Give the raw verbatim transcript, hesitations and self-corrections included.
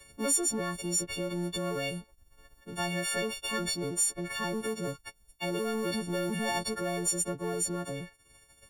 Missus Matthews appeared in the doorway. By her frank countenance and kindly look, anyone would have known her at a glance as the boy's mother.